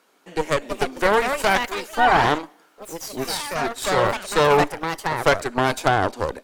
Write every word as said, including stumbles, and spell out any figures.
head with the very factory farm, which, which, which uh, so affected my childhood.